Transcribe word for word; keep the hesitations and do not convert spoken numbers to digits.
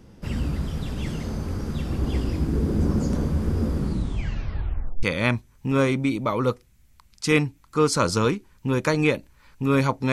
Trẻ em, người bị bạo lực trên cơ sở giới, người cai nghiện, người học nghề